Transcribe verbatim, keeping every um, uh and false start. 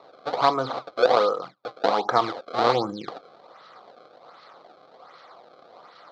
comes uh, or comes known